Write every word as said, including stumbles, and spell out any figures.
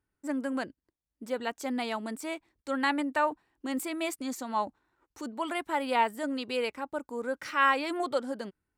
जोंदोंमोन जेब्ला चेन्नाईआव मोनसे टुर्नामेन्टआव मोनसे मेचनि समाव फुटबल रेफारिया जोंनि बेरेखाफोरखौ रोखायै मदद होदों।